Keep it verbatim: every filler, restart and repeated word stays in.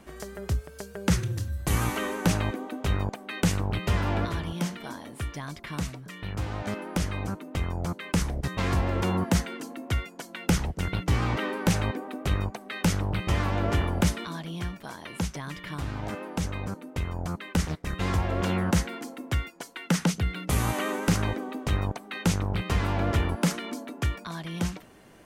audio buzz dot com audio buzz dot com audio